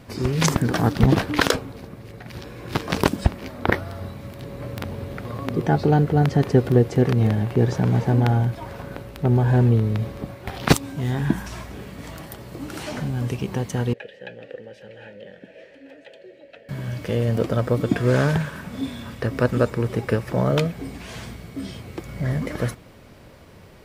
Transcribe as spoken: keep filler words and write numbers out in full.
Okay, in Ordnung. Kita pelan-pelan saja belajarnya biar sama-sama memahami ya. Nanti kita cari bersama permasalahannya. Oke, untuk trafo kedua dapat empat puluh tiga volt ya,